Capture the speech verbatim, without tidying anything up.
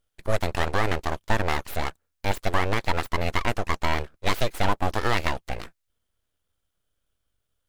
Kuitenkaan voimantanut törmäyksiä, esti vain näkemästä niitä etukäteen ja siksi lopulta aiheutti ne.